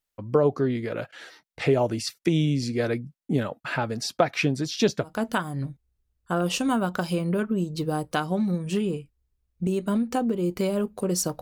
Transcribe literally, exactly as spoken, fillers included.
a broker, you got to pay all these fees, you got to, you know, have inspections. It's just a gatanu. Abashoma bakahendo rwigi bataho mu nju ye biba mutaburete yari gukoresa